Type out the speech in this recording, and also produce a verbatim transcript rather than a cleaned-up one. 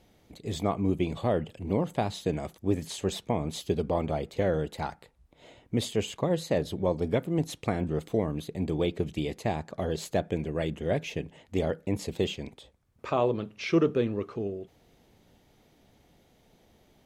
is not moving hard nor fast enough with its response to the Bondi terror attack. Mister Sklar says while the government's planned reforms in the wake of the attack are a step in the right direction, they are insufficient. Parliament should have been recalled.